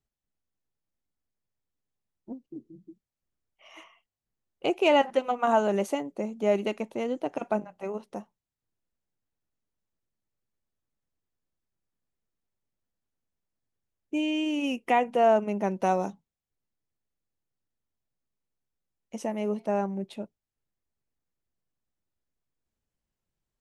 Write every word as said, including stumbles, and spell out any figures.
Es que eran temas más adolescentes. Ya ahorita que estoy adulta, capaz no te gusta. Sí, Carta me encantaba. Esa me gustaba mucho.